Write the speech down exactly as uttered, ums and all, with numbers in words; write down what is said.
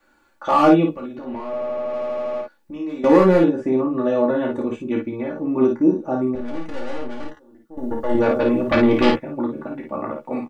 காரிய பலிதமா? நீங்கள் எவ்வளோ நாள் இதை செய்யணும்னு நிறைய உடனே அடுத்த கொஸ்டின் கேட்பீங்க. உங்களுக்கு அது நீங்கள் நினைக்கிற வேலை நினைக்கிற வரைக்கும் உங்கள் கையால் நீங்கள் பண்ணிக்கிட்டே இருக்கேன், உங்களுக்கு கண்டிப்பாக நடக்கும்.